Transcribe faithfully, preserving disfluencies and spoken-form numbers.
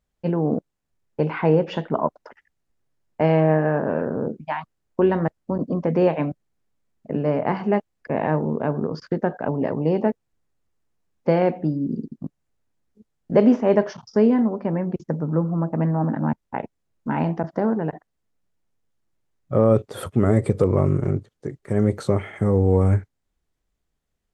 له الحياة بشكل أفضل. آه يعني كل ما تكون أنت داعم لأهلك أو أو لأسرتك أو لأولادك، ده بي ده بيساعدك شخصيا، وكمان بيسبب لهم هما كمان نوع من أنواع السعادة. معايا أنت في ده ولا لأ؟ اه اتفق معاك طبعا، انت كلامك صح. هو